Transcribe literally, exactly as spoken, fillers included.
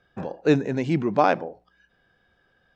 in, in the Hebrew Bible.